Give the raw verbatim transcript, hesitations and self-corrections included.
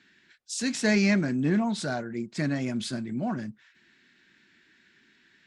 six a m and noon on Saturday, ten a m Sunday morning.